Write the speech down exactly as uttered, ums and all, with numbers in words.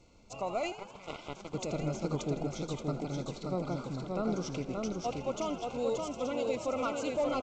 do czternastego Pułku Przeciwpancernego w Suwałkach Pan Druszkiewicz. Od początku stworzenia tej formacji ponad